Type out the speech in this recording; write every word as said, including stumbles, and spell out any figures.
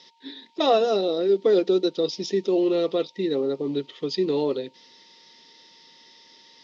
No, no, no, e poi te l'ho detto, ho assistito a una partita, quella con il Frosinone.